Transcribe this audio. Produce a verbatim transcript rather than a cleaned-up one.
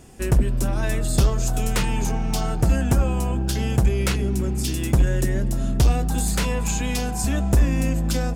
Питай все, что вижу, мотылек и дым от сигарет, потускневшие цветы в